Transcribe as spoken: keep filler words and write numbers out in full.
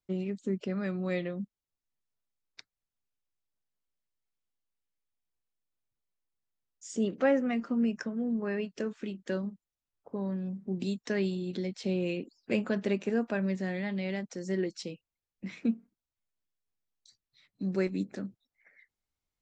Sí, estoy que me muero. Sí, pues me comí como un huevito frito con juguito y le eché, encontré queso parmesano en la nevera, entonces se lo eché. Un huevito.